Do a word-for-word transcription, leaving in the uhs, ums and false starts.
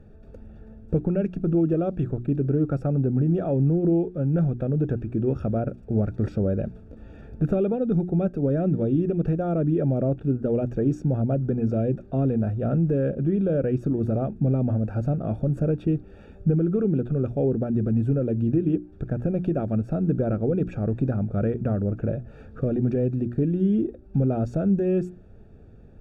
په کونړ کې په دوه جلا پیښو کې د دریو کسانو د مړینې او نورو نهو تنو د ټپي کېدو خبر ورکړل شوی دی. د طالبانو د حکومت ویاند وایي د متحده عربي اماراتو د دولت رئیس محمد بن زاید آل نهیان د دوی له رئیس الوزرا ملا محمد حسن آخوند سره چې د ملګرو ملتونو لخوا ورباندې بندیزونه لګېدلي په کتنه کې د افغانستان د بیارغونې په چارو کې د همکارۍ ډاډ ورکړی. ښاغلي مجاهد لیکلي ملا حسن د